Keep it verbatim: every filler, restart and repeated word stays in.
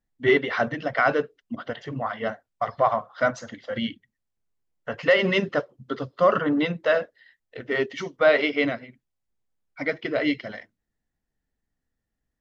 بايه؟ بيحدد لك عدد محترفين معين، اربعه خمسه في الفريق. فتلاقي ان انت بتضطر ان انت ت- تشوف بقى ايه هنا هنا حاجات كده اي كلام.